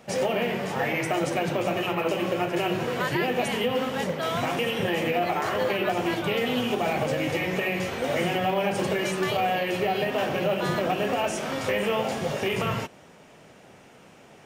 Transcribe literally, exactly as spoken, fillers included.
Ahí están los clásicos también en la maratón internacional. Miguel Castellón, también llegada para Ángel, para Miguel, para José Vicente. Vengan, enhorabuena a estos tres atletas, perdón, los tres atletas, Pedro, Prima.